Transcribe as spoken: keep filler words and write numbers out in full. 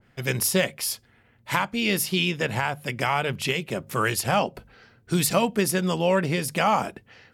And six, happy is he that hath the God of Jacob for his help, whose hope is in the Lord his God,